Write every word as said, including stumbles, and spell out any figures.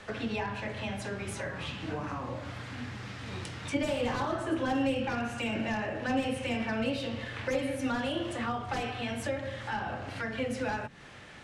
for pediatric cancer research. Wow. Today, the Alex's Lemonade, Stand, uh, Lemonade Stand Foundation raises money to help fight cancer uh, for kids who have